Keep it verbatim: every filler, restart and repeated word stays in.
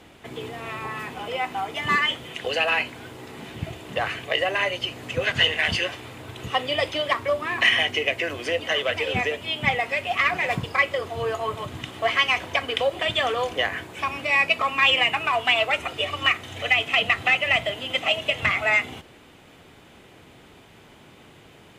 Chị là ở, ở Gia Lai. Ủa Gia Lai. Dạ, vậy Gia Lai thì chị thiếu gặp thầy lần nào chưa? Hình như là chưa gặp luôn á. À, chưa gặp, chưa đủ duyên, thầy và chưa đủ duyên. Cái duyên này là cái cái áo này là chị may từ hồi hồi hồi, hồi hai không một bốn tới giờ luôn. Dạ. Xong cái, cái con may là nó màu mè quá, xong chị không mặc. Bữa này thầy mặc đây cái là tự nhiên cái thấy cái trên mạng là